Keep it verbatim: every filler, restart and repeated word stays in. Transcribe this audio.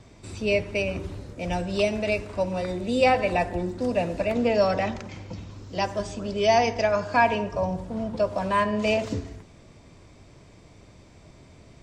siete de noviembre como el Día de la Cultura Emprendedora, la posibilidad de trabajar en conjunto con ANDE